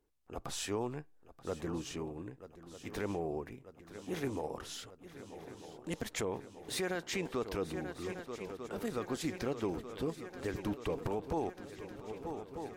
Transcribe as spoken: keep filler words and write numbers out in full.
la passione, la delusione, i tremori, il rimorso. E perciò si era accinto a tradurlo. Aveva così tradotto, del tutto a proposito,